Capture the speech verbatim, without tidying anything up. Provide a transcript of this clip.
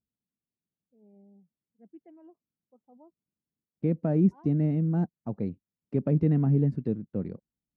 Eh, repítemelo, por favor. ¿Qué país Ah, tiene más, ok, ¿qué país tiene más islas en su territorio?